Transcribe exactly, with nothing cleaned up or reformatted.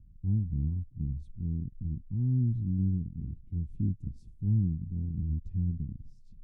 All the alchemists were in arms immediately to refute this formidable antagonist.